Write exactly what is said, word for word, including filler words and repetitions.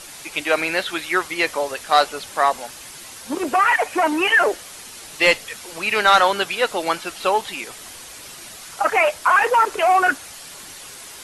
you can do. I mean, this was your vehicle that caused this problem. We bought it from you. That we do not own the vehicle once it's sold to you. Okay, I want the owner